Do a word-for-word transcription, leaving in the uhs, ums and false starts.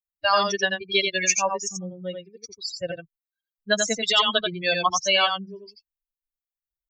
Daha önceden bir geri dönüş aldıysan onunla ilgili çok isterim. Nasıl yapacağımı da bilmiyorum. Aslında yardımcı olur.